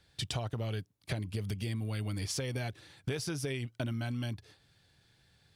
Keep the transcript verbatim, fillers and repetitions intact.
to talk about it, kind of give the game away when they say that. This is a an amendment